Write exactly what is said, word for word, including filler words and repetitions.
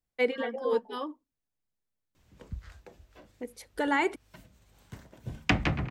मेरी लड़का बताओ। अच्छा, कल आए थे।